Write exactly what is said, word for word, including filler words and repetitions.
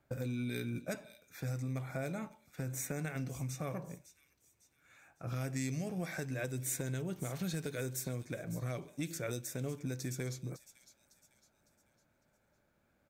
الاب في هذه المرحله في هذه السنه عنده خمسة وأربعين، غادي يمر واحد العدد السنوات ما عرفناش هذاك عدد السنوات العمر، ها اكس عدد السنوات التي سيصبح